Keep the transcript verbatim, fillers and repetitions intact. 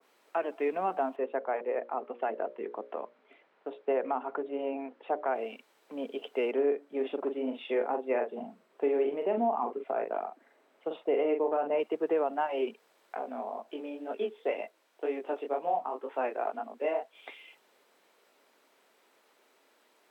あるというのは男性社会でアウトサイダーということ、そして、まあ、白人社会に生きている有色人種アジア人という意味でもアウトサイダー、そして英語がネイティブではないあの移民の一世という立場もアウトサイダーなので、